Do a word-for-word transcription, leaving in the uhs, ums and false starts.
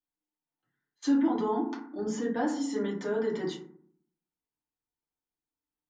Cependant, on ne sait pas si ces méthodes étaient utilisées.